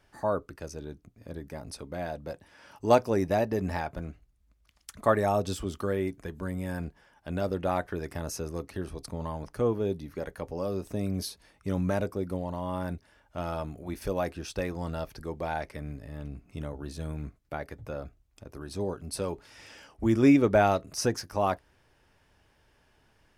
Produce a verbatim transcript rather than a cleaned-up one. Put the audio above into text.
heart because it had, it had gotten so bad. But luckily that didn't happen. Cardiologist was great. They bring in another doctor that kind of says, look, here's what's going on with COVID. You've got a couple other things, you know, medically going on. Um, we feel like you're stable enough to go back and, and, you know, resume back at the, at the resort. And so we leave about six o'clock.